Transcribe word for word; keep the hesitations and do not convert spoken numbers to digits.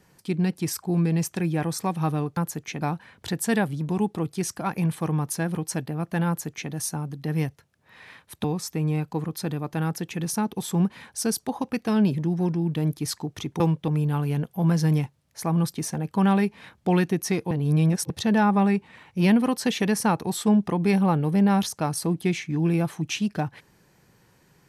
Dne tisku ministr Jaroslav Havelka Cečeda, předseda výboru pro tisk a informace v roce devatenáct set šedesát devět. V to, stejně jako v roce devatenáct set šedesát osm, se z pochopitelných důvodů Den tisku připomínal jen omezeně. Slavnosti se nekonaly, politici o nyní nepředávali, jen v roce šedesát osm proběhla novinářská soutěž Julia Fučíka,